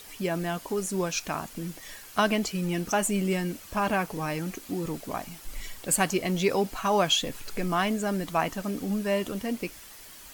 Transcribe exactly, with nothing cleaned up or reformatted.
vier Mercosur-Staaten, Argentinien, Brasilien, Paraguay und Uruguay. Das hat die N G O PowerShift gemeinsam mit weiteren Umwelt- und Entwicklungs